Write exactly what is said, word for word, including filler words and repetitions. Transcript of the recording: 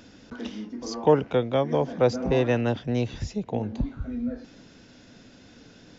сколько годов расстрелянных них секунд